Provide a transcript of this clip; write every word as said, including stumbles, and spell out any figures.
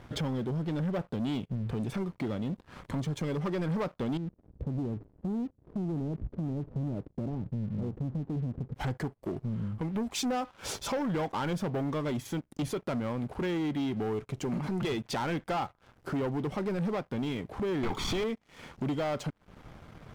경찰청에도 확인을 해봤더니 음. 더 이제 상급기관인 경찰청에도 확인을 해봤더니 거기 역시 충분히 특징이 전혀 없더라 음. 경찰청에서 밝혔고 음. 그럼 혹시나 서울역 안에서 뭔가가 있, 있었다면 코레일이 뭐 이렇게 좀 한 게 있지 않을까 그 여부도 확인을 해봤더니 코레일 역시 우리가 전